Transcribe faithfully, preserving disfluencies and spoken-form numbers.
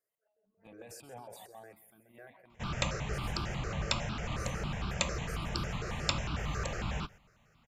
The lesser house right Feniac and